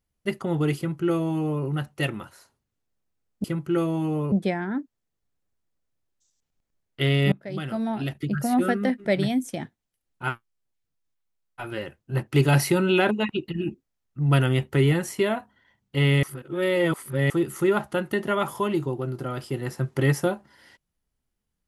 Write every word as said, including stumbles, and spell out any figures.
Es como, por ejemplo, unas termas. Por ejemplo, Ya, eh, ok. ¿Y bueno, cómo, la y cómo fue tu explicación, la- experiencia? a, a ver, la explicación larga, el- el- bueno, mi experiencia, eh, fue- fue- fui, fui bastante trabajólico cuando trabajé en esa empresa.